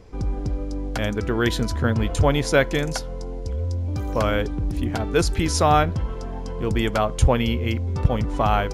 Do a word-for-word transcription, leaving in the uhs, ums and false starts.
And the duration is currently twenty seconds. But if you have this piece on, you'll be about twenty-eight point five